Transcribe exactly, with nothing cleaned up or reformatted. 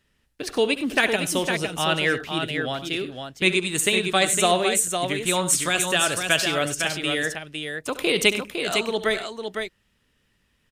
It's cool. We can connect on socials and on air repeat if you want to. Maybe give you the same advice as always. If you're feeling stressed out, especially around this time of the year, it's okay to take a little break.